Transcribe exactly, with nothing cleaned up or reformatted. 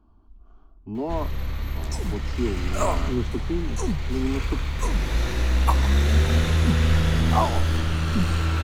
Но вот сел на наступление, но не наступ...